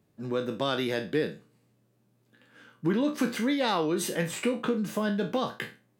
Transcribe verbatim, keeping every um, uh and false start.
and where the body had been. We looked for three hours and still couldn't find the buck.